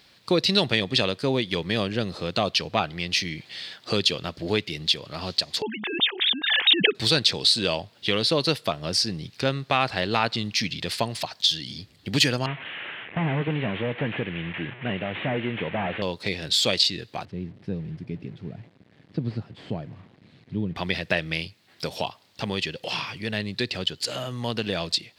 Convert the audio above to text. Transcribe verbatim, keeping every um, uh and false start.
各位听众朋友，不晓得各位有没有任何到酒吧里面去喝酒，那不会点酒，然后讲错名字的糗事？其实不算糗事哦，有的时候这反而是你跟吧台拉近距离的方法之一，你不觉得吗？他还会跟你讲说正确的名字，那你到下一间酒吧的时候，可以很帅气的把这这个名字给点出来，这不是很帅吗？如果你旁边还带妹的话，他们会觉得哇，原来你对调酒这么的了解。